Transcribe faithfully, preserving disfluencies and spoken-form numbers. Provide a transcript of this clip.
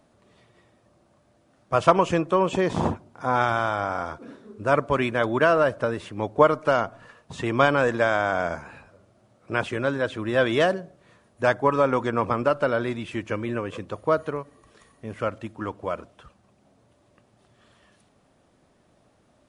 Pasamos entonces a dar por inaugurada esta decimocuarta Semana de la Nacional de la Seguridad Vial, de acuerdo a lo que nos mandata la Ley dieciocho mil novecientos cuatro en su artículo cuarto.